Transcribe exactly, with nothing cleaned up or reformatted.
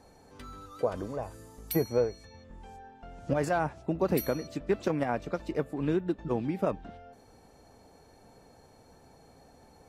Quả đúng là tuyệt vời. Ngoài ra cũng có thể cắm điện trực tiếp trong nhà cho các chị em phụ nữ đựng đồ mỹ phẩm.